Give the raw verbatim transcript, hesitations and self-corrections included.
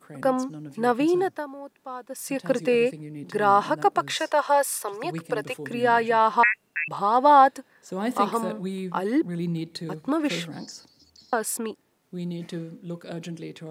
नवीनतमोत्पादस्य कृते ग्राहकपक्षतः सम्यक् प्रतिक्रियायाः भावात् अहम् अल्प आत्मविश्वासी अस्मि.